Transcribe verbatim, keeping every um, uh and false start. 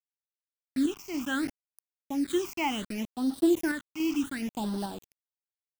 Next exam functions क्या रहते हैं, functions are pre defined formulas.